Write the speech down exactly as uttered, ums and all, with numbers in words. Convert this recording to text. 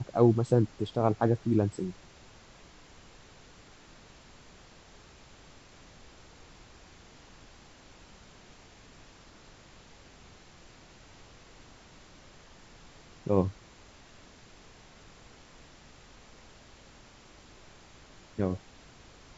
او مثلا تشتغل حاجه فريلانسنج؟ اه. اه.